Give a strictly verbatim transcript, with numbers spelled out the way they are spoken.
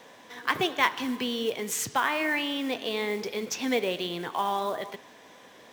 I think that can be inspiring and intimidating all at the